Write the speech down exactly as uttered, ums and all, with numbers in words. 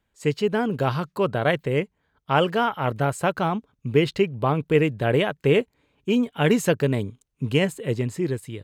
ᱥᱮᱪᱮᱫᱟᱱ ᱜᱟᱦᱟᱠ ᱠᱚ ᱫᱟᱨᱟᱭᱛᱮ ᱟᱞᱜᱟ ᱟᱨᱫᱟᱥ ᱥᱟᱠᱟᱢ ᱵᱮᱥᱴᱷᱤᱠ ᱵᱟᱝ ᱯᱮᱨᱮᱡ ᱫᱟᱲᱮᱭᱟᱜ ᱛᱮ ᱤᱧ ᱟᱹᱲᱤᱥ ᱟᱠᱟᱱᱟᱹᱧ ᱾ (ᱜᱮᱥ ᱮᱡᱮᱱᱥᱤ ᱨᱟᱹᱥᱤᱭᱟᱹ)